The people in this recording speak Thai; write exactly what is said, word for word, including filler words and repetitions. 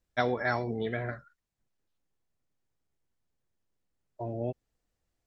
แอล แอล อย่างนี้ไหมฮะอ๋อ